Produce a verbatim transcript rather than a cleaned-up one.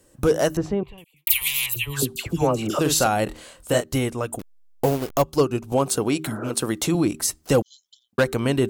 But at the same time, there was people on the other side that did like only uploaded once a week or once every two weeks that recommended